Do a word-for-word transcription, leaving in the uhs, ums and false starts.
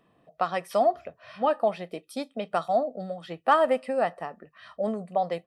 Par exemple, moi quand j'étais petite, mes parents, on mangeait pas avec eux à table. On nous demandait